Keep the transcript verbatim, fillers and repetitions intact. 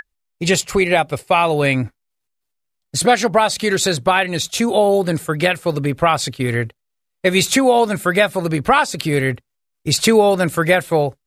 He just tweeted out the following. The special prosecutor says Biden is too old and forgetful to be prosecuted. If he's too old and forgetful to be prosecuted, he's too old and forgetful